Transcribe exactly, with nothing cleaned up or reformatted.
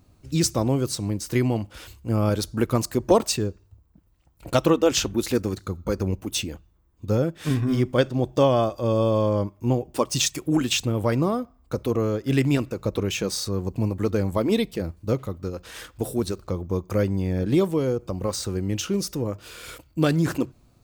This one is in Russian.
и становится мейнстримом э, республиканской партии, которая дальше будет следовать как бы по этому пути. Да? Угу. И поэтому та, э, ну, фактически уличная война, которая, элементы, которые сейчас вот мы наблюдаем в Америке, да, когда выходят как бы крайне левые, там расовые меньшинства, на них